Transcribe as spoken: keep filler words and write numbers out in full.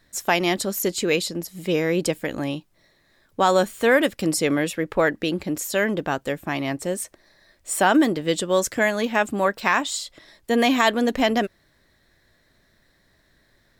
financial situations vary differently. While a third of consumers report being concerned about their finances, some individuals currently have more cash than they had when the pandemic.